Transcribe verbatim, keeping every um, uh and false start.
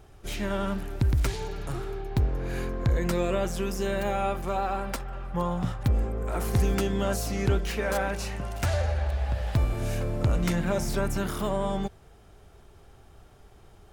کم انگار از روز اول ما رفتیم این مسیر رو کج. من یه حسرت خاموش